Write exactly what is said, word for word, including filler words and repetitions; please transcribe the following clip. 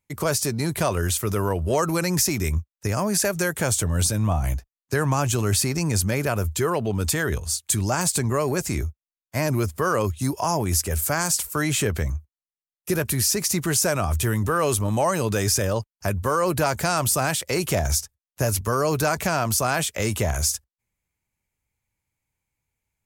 requested new colors for their award-winning seating, they always have their customers in mind. Their modular seating is made out of durable materials to last and grow with you. And with Burrow, you always get fast, free shipping. Get up to sixty percent off during Burrow's Memorial Day sale at burrow.com slash ACAST. That's burrow.com slash ACAST.